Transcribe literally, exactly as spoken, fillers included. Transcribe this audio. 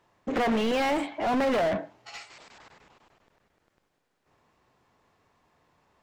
Pra mim é, é o melhor.